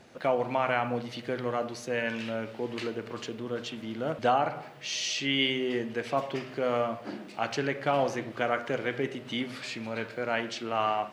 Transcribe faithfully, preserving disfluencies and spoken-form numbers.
ca urmare a modificărilor aduse în codurile de procedură civilă, dar și de faptul că acele cauze cu caracter repetitiv, și mă refer aici la